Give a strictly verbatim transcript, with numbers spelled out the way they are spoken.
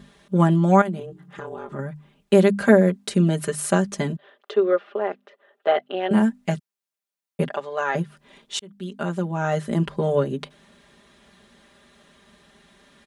One morning, however, it occurred to Missus Sutton to reflect that Anna, at the period of life, should be otherwise employed.